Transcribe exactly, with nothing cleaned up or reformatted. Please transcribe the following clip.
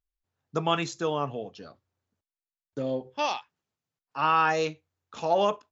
the money's still on hold, Joe. So huh. I call up